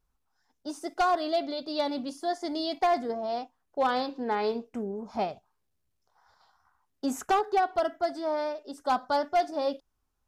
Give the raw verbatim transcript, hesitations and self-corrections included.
इसका रिलायबिलिटी यानी विश्वसनीयता जो है पॉइंट नाइन टू है। इसका क्या पर्पज है? इसका पर्पज है